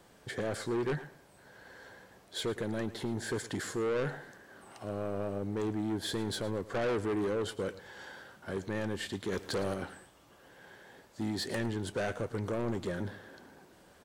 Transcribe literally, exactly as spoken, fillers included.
half liter, circa nineteen fifty-four. Uh, maybe you've seen some of the prior videos, but I've managed to get uh, these engines back up and going again.